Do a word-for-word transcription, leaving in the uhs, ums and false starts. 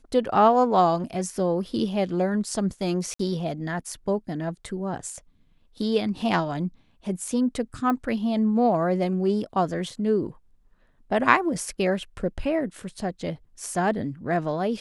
acted all along as though he had learned some things he had not spoken of to us. He and Helen had seemed to comprehend more than we others knew. But I was scarce prepared for such a sudden revelation.